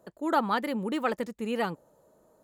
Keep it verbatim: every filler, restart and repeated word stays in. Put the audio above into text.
கூட மாதிரி முடி வளர்த்துட்டு திரியறாங்க.